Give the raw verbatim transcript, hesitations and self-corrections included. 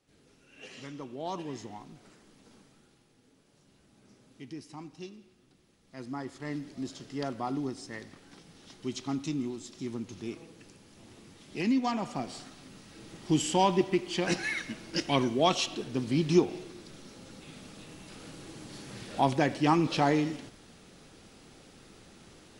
when the war was on, it is something, as my friend Mister T R Balu has said, which continues even today. Any one of us who saw the picture or watched the video of that young child